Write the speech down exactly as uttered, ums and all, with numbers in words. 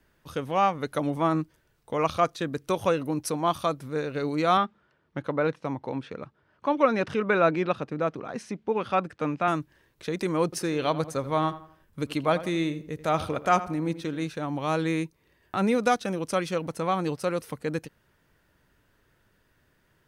בחברה, וכמובן כל אחת שבתוך הארגון צומחת וראויה, מקבלת את המקום שלה. קודם כל אני אתחיל בלהגיד לך, את יודעת, אולי סיפור אחד קטנטן, כשהייתי מאוד צעירה בצבא, וקיבלתי את ההחלטה הפנימית שלי שאמרה לי, אני יודעת שאני רוצה להישאר בצבא, ואני רוצה להיות מפקדת.